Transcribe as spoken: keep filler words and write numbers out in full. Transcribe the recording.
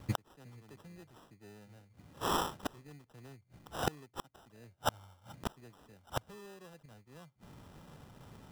섹시한 것을 챙겨주시고는 지금부터는 홀로 파티를 즐겨주세요. 홀로로 하지 말고요.